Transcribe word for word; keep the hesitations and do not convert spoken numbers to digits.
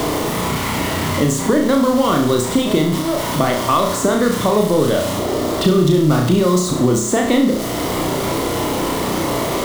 And sprint number one was taken by Alexander Paloboda. Tiljan Madios was second.